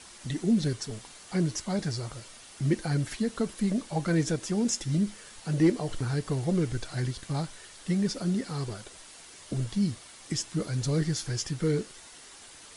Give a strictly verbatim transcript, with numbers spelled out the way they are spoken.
Die Umsetzung, eine zweite Sache, mit einem vierköpfigen Organisationsteam, an dem auch eine Heike Rommel beteiligt war, ging es an die Arbeit. Und die ist für ein solches Festival